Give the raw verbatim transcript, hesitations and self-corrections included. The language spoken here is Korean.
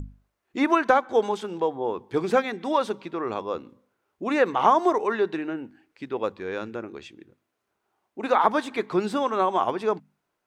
입을 닫고 무슨 뭐, 뭐 병상에 누워서 기도를 하건 우리의 마음을 올려드리는 기도가 되어야 한다는 것입니다. 우리가 아버지께 건성으로 나가면 아버지가